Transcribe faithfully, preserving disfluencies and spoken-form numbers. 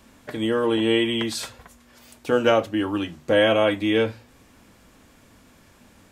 In the early eighties, turned out to be a really bad idea.